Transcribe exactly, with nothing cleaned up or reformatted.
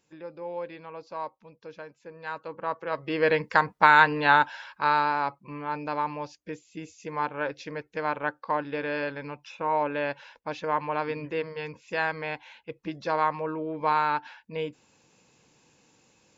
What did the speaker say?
gli odori, non lo so, appunto ci ha insegnato proprio a vivere in campagna, a- mm, andavamo spessissimo, a ra- ci metteva a raccogliere le nocciole, facevamo la vendemmia insieme e pigiavamo l'uva nei